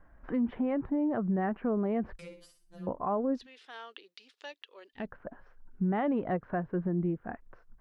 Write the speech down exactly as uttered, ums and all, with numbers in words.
enchanting of natural landscapes, there will always be found a defect or an excess. Many excesses and defects.